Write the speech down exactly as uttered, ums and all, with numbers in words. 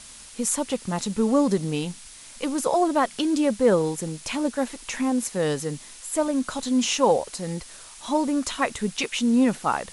His subject matter bewildered me. It was all about India bills and telegraphic transfers and selling cotton short and holding tight to Egyptian Unified.